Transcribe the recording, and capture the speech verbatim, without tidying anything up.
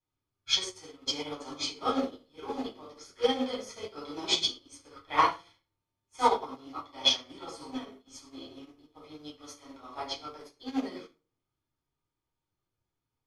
Wszyscy ludzie rodzą się wolni i równi pod względem swej godności i swych praw. Są oni obdarzeni rozumem i sumieniem i powinni postępować wobec innych